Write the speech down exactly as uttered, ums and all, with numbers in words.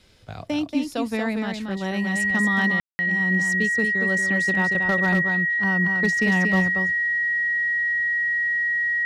about. Thank you so very much for letting us come on and, and speak with your listeners about the program. Um, Christy and I are both